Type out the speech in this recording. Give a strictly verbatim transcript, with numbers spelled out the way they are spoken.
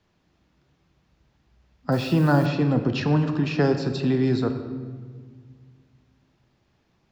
афина афина почему не включается телевизор